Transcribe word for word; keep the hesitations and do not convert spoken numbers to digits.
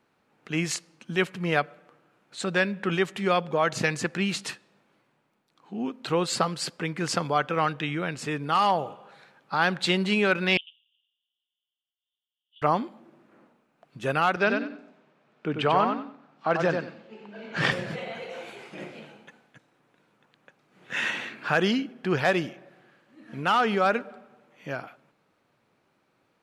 Please lift me up. So then to lift you up, God sends a priest who throws some, sprinkles some water onto you and says, now I am changing your name from Janardhan to John Arjan. Hari to Harry. Now you are, yeah.